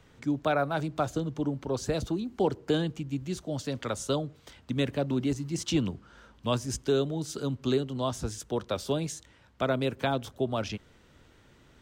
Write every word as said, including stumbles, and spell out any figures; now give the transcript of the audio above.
que o Paraná vem passando por um processo importante de desconcentração de mercadorias e destino. Nós estamos ampliando nossas exportações para mercados como a Argentina.